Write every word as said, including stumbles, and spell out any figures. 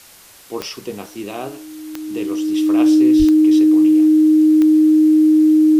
por su tenacidad de los disfraces que se ponía.